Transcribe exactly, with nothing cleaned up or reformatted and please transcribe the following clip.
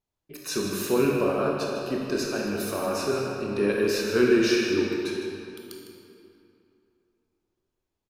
Zum Vollbart gibt es eine Phase, in der es höllisch juckt.